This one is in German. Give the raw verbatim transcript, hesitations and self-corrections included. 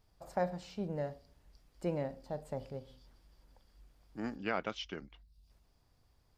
zwei verschiedene Dinge tatsächlich. Hm, ja, das stimmt.